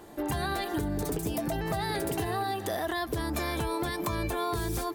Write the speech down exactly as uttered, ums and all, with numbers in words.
Ay, no nos dimos cuenta y de repente yo me encuentro en tu